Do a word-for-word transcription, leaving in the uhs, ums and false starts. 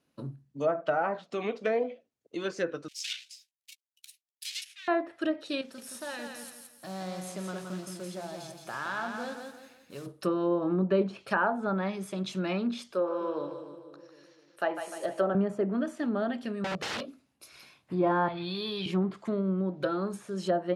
Boa tarde, tô muito bem. E você, tá tudo Certo por aqui, tudo certo. Eh, semana começou já agitada. Eu tô mudei de casa, né, recentemente, tô faz eh, tô na minha segunda semana que eu me mudei, e aí junto com mudanças já vem